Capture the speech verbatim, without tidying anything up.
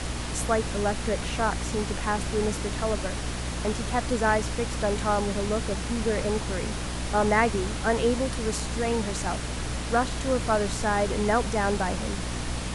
A slight electric shock seemed to pass through Mister Tulliver, and he kept his eyes fixed on Tom with a look of eager inquiry, while Maggie, unable to restrain herself, rushed to her father's side and knelt down by him.